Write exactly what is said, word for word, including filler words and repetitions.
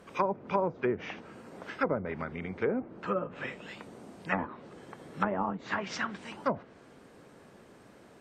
Half past-ish. Have I made my meaning clear? Perfectly. Now, may I say something? Oh.